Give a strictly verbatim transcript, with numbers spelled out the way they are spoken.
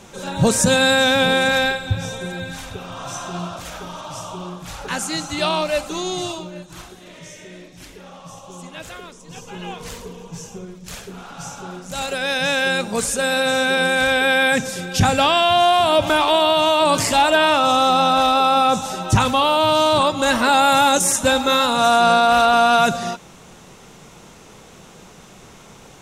حسین از این دیار دور سر حسین کلام آخرم تمام هست من